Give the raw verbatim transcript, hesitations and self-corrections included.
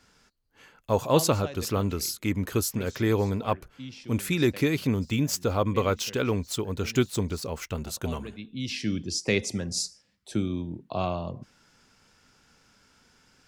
Auch außerhalb des Landes geben Christen Erklärungen ab und viele Kirchen und Dienste haben bereits Stellung zur Unterstützung des Aufstandes genommen.